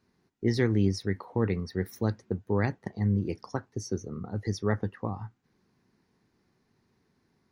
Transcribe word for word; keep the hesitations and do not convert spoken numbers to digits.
Isserlis's recordings reflect the breadth and the eclecticism of his repertoire.